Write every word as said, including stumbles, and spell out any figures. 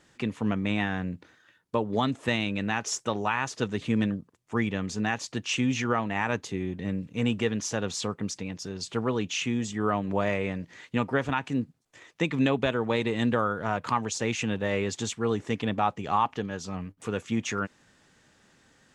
from a man but one thing, and that's the last of the human freedoms, and that's to choose your own attitude in any given set of circumstances, to really choose your own way. And, you know, Griffin, I can think of no better way to end our uh, conversation today is just really thinking about the optimism for the future.